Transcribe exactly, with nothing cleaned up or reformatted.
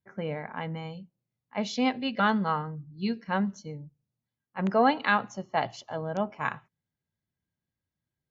clear, I may. I shan't be gone long, you come too. I'm going out to fetch a little calf.